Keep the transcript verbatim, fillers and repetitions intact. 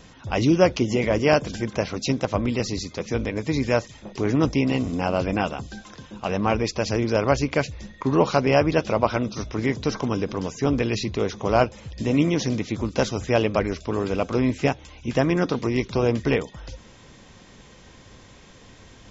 Ayuda que llega ya a trescientas ochenta familias en situación de necesidad, pues no tienen nada de nada. Además de estas ayudas básicas, Cruz Roja de Ávila trabaja en otros proyectos como el de promoción del éxito escolar de niños en dificultad social en varios pueblos de la provincia y también otro proyecto de empleo.